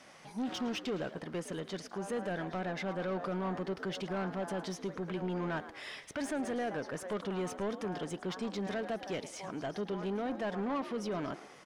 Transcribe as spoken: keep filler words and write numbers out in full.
Nici nu știu dacă trebuie să le cer scuze, dar îmi pare așa de rău că nu am putut câștiga în fața acestui public minunat. Sper să înțeleagă că sportul e sport, într-o zi câștigi, într-alta pierzi. Am dat totul din noi, dar nu a fost ziua noastră.